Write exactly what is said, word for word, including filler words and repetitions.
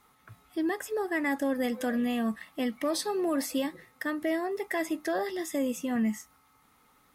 El máximo ganador del torneo el Pozo Murcia, campeón de casi todas las ediciones.